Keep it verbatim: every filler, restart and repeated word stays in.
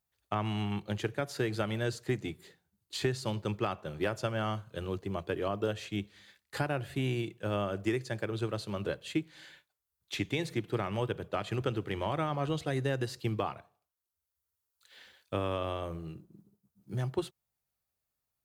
am încercat să examinez critic ce s-a întâmplat în viața mea în ultima perioadă și care ar fi uh, direcția în care Dumnezeu vrea să mă îndrept. Și citind Scriptura în mod repetat și nu pentru prima oară, am ajuns la ideea de schimbare. Uh, mi-am pus